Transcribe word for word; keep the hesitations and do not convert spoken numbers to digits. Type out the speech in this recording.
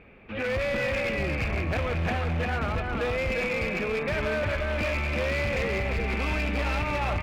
And we pass down our things, and we never forget who we are.